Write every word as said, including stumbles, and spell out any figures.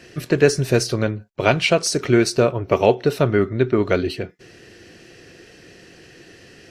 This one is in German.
Kämpfte dessen Festungen, brandschatzte Klöster und beraubte vermögende Bürgerliche.